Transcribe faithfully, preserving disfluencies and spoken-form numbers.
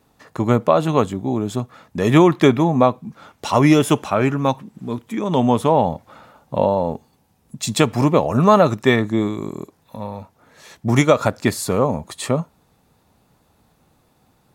그거에 빠져가지고 그래서 내려올 때도 막 바위에서 바위를 막, 막 뛰어넘어서 어 진짜 무릎에 얼마나 그때 그 어 무리가 갔겠어요, 그렇죠?